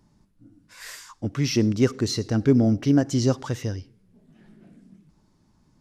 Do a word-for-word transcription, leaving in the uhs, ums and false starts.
En plus, je vais me dire que c'est un peu mon climatiseur préféré.